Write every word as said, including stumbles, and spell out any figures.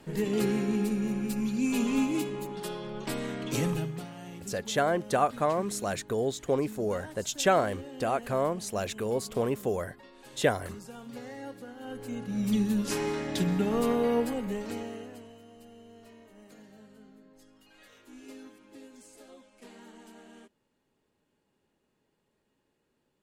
It's at chime.com slash goals 24. That's chime.com slash goals 24. Chime.